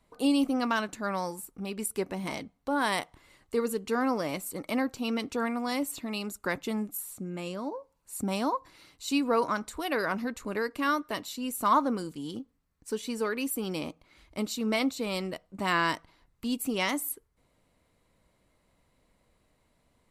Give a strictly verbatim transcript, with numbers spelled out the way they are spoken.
anything about Eternals, maybe skip ahead. But there was a journalist, an entertainment journalist. Her name's Gretchen Smale. Smale. She wrote on Twitter, on her Twitter account, that she saw the movie. So she's already seen it. And she mentioned that B T S